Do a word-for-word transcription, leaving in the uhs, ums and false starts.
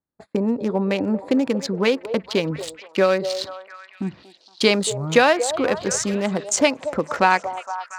Finde i romanen Finnegans Wake af James Joyce. James Joyce skulle efter sigende have tænkt på Quark